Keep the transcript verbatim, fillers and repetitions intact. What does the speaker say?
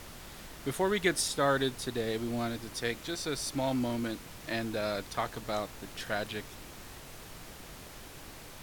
Before we get started today, we wanted to take just a small moment and uh, talk about the tragic